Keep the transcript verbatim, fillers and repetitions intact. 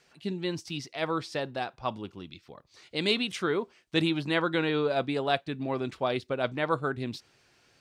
convinced he's ever said that publicly before. It may be true that he was never going to uh, be elected more than twice, but I've never heard him